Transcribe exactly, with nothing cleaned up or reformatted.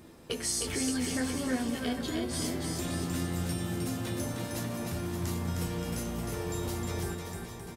Extremely careful around the edges.